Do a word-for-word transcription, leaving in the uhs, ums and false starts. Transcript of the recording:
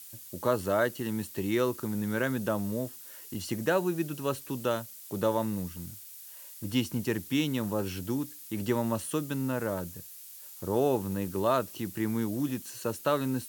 указателями, стрелками, номерами домов и всегда выведут вас туда, куда вам нужно, где с нетерпением вас ждут и где вам особенно рады. Ровные, гладкие, прямые улицы составлены